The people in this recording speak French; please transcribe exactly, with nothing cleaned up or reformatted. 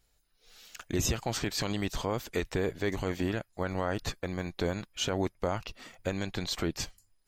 Les circonscriptions limitrophes étaient Vegreville, Wainwright, Edmonton, Sherwood Park, Edmonton St.